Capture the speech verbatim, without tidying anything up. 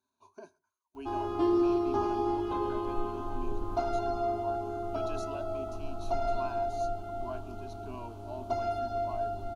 we don't. Maybe when I'm older, I mean, faster anymore. You just let me teach a class where I can just go all the way through the Bible.